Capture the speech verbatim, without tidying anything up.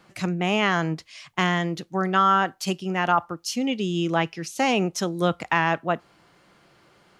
command. And we're not taking that opportunity, like you're saying, to look at what